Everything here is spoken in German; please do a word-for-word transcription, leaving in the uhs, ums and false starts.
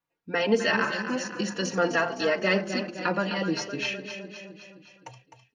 Meines Erachtens ist das Mandat ehrgeizig, aber realistisch.